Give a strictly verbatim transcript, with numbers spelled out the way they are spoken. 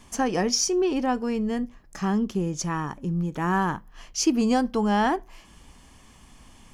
서 열심히 일하고 있는 관계자입니다. 십이 년 동안